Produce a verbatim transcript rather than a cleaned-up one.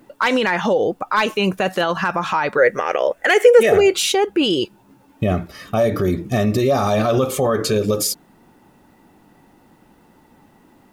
I mean, I hope. I think that they'll have a hybrid model. And I think that's yeah. the way it should be. Yeah, I agree. And uh, yeah, I, I look forward to let's